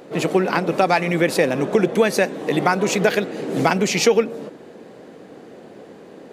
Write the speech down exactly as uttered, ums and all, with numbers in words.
مش يقول عنده طابع اليونيفرسال، لانه كل التوانسه اللي ما عندوش يدخل اللي ما عندوش شغل